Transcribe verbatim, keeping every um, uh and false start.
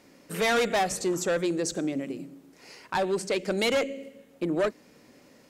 very best in serving this community. I will stay committed in work